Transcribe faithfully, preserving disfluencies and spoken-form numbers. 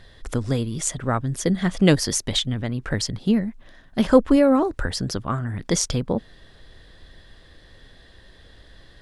"The lady," said Robinson, "hath no suspicion of any person here. I hope we are all persons of honour at this table."